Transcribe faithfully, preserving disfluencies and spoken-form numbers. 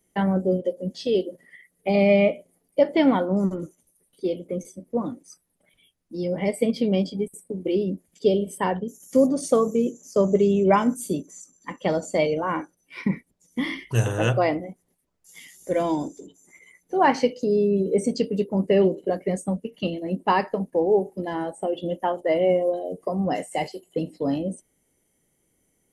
tirar uma dúvida contigo. É, eu tenho um aluno que ele tem cinco anos. E eu recentemente descobri que ele sabe tudo sobre, sobre Round Six, aquela série lá. Você sabe qual Aham. é, né? Pronto. Tu acha que esse tipo de conteúdo para uma criança tão pequena impacta um pouco na saúde mental dela? Como é? Você acha que tem influência?